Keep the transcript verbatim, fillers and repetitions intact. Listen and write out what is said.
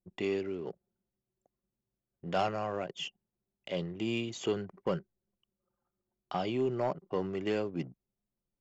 Dae-ryul, Danaraj, and Lee Shu-fen. Are you not familiar with